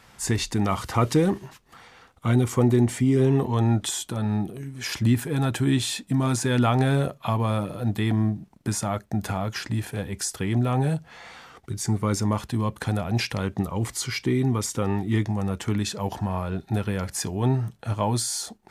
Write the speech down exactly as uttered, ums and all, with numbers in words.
Sechste Nacht hatte, eine von den vielen, und dann schlief er natürlich immer sehr lange, aber an dem besagten Tag schlief er extrem lange, beziehungsweise machte überhaupt keine Anstalten aufzustehen, was dann irgendwann natürlich auch mal eine Reaktion heraus